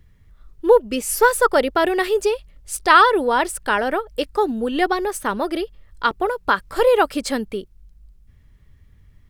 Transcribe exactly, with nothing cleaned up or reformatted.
ମୁଁ ବିଶ୍ୱାସ କରିପାରୁ ନାହିଁ ଯେ ଷ୍ଟାର୍ ୱାର୍ସ କାଳର ଏକ ମୂଲ୍ୟବାନ ସାମଗ୍ରୀ ଆପଣ ପାଖରେ ରଖିଛନ୍ତି!